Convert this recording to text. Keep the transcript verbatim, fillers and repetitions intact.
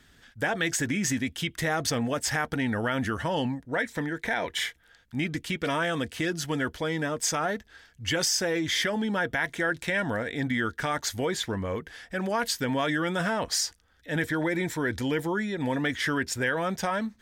That makes it easy to keep tabs on what's happening around your home right from your couch. Need to keep an eye on the kids when they're playing outside? Just say, "Show me my backyard camera" into your Cox Voice remote and watch them while you're in the house. And if you're waiting for a delivery and want to make sure it's there on time,